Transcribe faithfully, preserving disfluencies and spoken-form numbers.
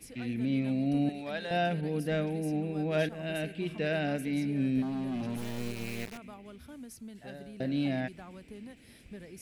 علم ولا هدى ولا كتاب منير. الرابع والخامس من أبريل بدعوة من رئيس